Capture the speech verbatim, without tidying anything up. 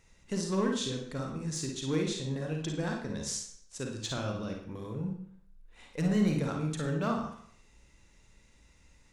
His lordship got me a situation at a tobacconist's, said the childlike moon, and then he got me turned off.